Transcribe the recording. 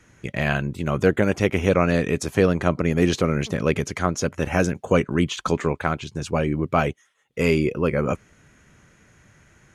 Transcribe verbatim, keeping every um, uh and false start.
and, you know, they're going to take a hit on it. It's a failing company and they just don't understand. Like, it's a concept that hasn't quite reached cultural consciousness. Why you would buy a, like a, a